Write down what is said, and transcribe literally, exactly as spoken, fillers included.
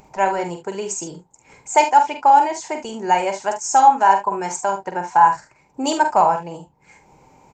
troue in die polisie. Suid-Afrikaners verdien leiers wat saamwerk om misdaad te beveg, nie mekaar nie.